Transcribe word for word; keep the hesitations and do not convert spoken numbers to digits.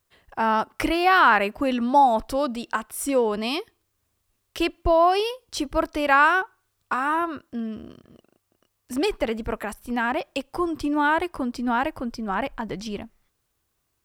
uh, creare quel moto di azione che poi ci porterà a mh, smettere di procrastinare e continuare, continuare, continuare ad agire.